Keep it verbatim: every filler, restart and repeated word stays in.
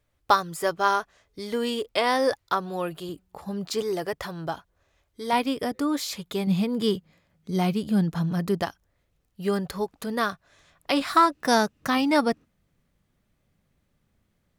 ꯄꯥꯝꯖꯕ ꯂꯨꯏ ꯑꯦꯜ'ꯑꯃꯣꯔꯒꯤ ꯈꯣꯝꯖꯤꯜꯂꯒ ꯊꯝꯕ ꯂꯥꯏꯔꯤꯛ ꯑꯗꯨ ꯁꯦꯀꯦꯟ ꯍꯦꯟꯒꯤ ꯂꯥꯏꯔꯤꯛ ꯌꯣꯟꯐꯝ ꯑꯗꯨꯗ ꯌꯣꯟꯊꯣꯛꯇꯨꯅ ꯑꯩꯍꯥꯛꯀ ꯀꯥꯏꯅꯕ